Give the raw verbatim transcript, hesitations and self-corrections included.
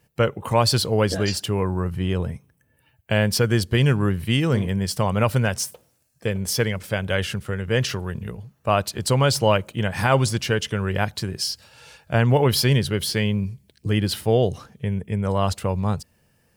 but crisis always yes. leads to a revealing. And so there's been a revealing in this time, and often that's then setting up a foundation for an eventual renewal. But it's almost like, you know, how was the church going to react to this? And what we've seen is we've seen leaders fall in, in the last twelve months.